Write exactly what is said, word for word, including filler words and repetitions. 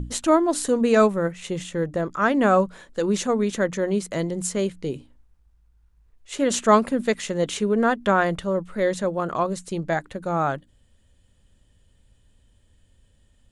The storm will soon be over, she assured them. I know that we shall reach our journey's end in safety. She had a strong conviction that she would not die until her prayers had won Augustine back to God.